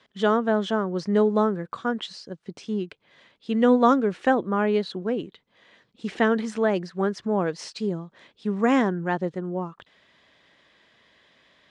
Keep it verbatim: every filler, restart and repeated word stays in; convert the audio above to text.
Jean Valjean was no longer conscious of fatigue. He no longer felt Marius' weight. He found his legs once more of steel. He ran rather than walked.